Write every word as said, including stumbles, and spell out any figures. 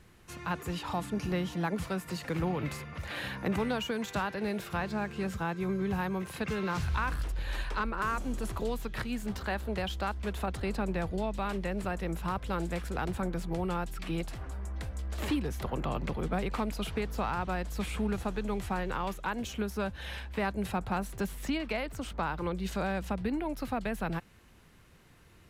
Hat sich hoffentlich langfristig gelohnt. Einen wunderschönen Start in den Freitag. Hier ist Radio Mülheim um Viertel nach acht. Am Abend das große Krisentreffen der Stadt mit Vertretern der Ruhrbahn, denn seit dem Fahrplanwechsel Anfang des Monats geht vieles drunter und drüber. Ihr kommt zu spät zur Arbeit, zur Schule, Verbindungen fallen aus, Anschlüsse werden verpasst. Das Ziel, Geld zu sparen und die Verbindung zu verbessern,